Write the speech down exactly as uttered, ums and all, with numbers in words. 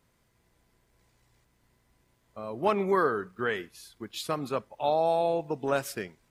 Uh, one word, grace, which sums up all the blessing